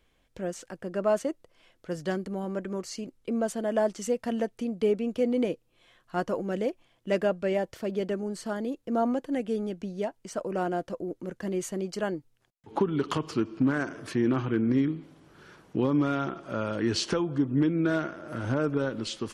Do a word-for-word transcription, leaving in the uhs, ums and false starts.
Pirees akka gabaasetti pireezidaanti Mohaammed Morsiin dhimma sana laalchisee kallattiin deebiin kennine. Haa ta'u malee laga Abbayyaatti fayyadamuun isaanii imaammata nageenya biyyaa isa olaanaa ta'uu mirkaneessanii jiran. كل قطرة ماء في نهر النيل وما يستوجب منا هذا الاستفاضة